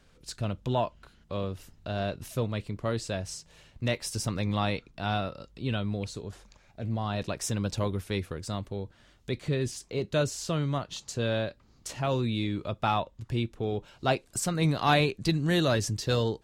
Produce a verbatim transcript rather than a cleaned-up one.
kind of block of uh, the filmmaking process next to something like, uh, you know, more sort of admired, like cinematography, for example, because it does so much to tell you about the people. Like, something I didn't realise until